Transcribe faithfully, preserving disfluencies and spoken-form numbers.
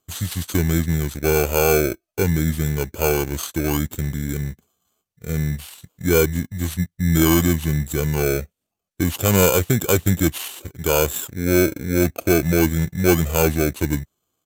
It ceases to amaze me as well how amazing a power of a story can be, and and yeah, just narratives in general. It's kind of, I think, I think it's, gosh, we'll, we'll quote Morgan, Morgan Housel to the